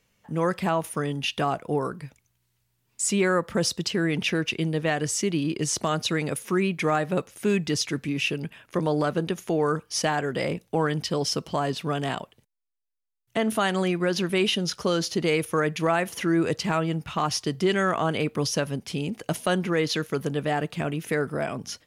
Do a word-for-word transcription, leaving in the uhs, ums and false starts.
nor cal fringe dot org. Sierra Presbyterian Church in Nevada City is sponsoring a free drive-up food distribution from eleven to four Saturday or until supplies run out. And finally, reservations close today for a drive-through Italian pasta dinner on April seventeenth, a fundraiser for the Nevada County Fairgrounds.